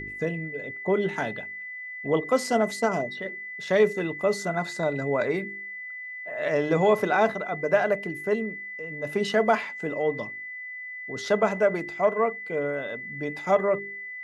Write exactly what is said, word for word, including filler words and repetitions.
فيلم كل حاجة. والقصة نفسها شا- شايف القصة نفسها اللي هو ايه، اللي هو في الاخر بدأ لك الفيلم ان في شبح في الأوضة، والشبح ده بيتحرك آه، بيتحرك